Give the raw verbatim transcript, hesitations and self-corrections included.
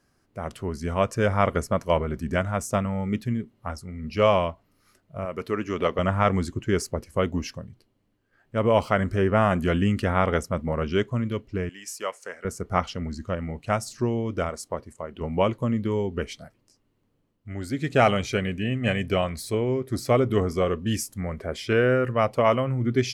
در توضیحات هر قسمت قابل دیدن هستن و میتونید از اونجا به طور جداگانه هر موزیک رو توی اسپاتیفای گوش کنید. یا به آخرین پیوند یا لینک هر قسمت مراجعه کنید و پلیلیست یا فهرست پخش موزیکای موکست رو در اسپاتیفای دنبال کنید و بشنوید. موزیکی که الان شنیدیم یعنی دانسو تو سال دو هزار و بیست منتشر و تا الان حدود